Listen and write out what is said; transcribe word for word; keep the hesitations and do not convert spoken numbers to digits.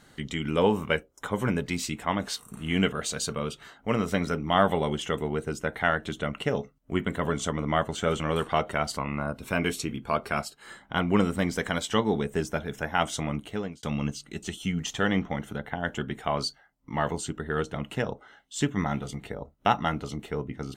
do love about covering the D C Comics universe, I suppose, one of the things that Marvel always struggle with is their characters don't kill. We've been covering some of the Marvel shows on our other podcast, on uh, Defenders T V podcast, and one of the things they kind of struggle with is that if they have someone killing someone, it's it's a huge turning point for their character because Marvel superheroes don't kill. Superman doesn't kill. Batman doesn't kill because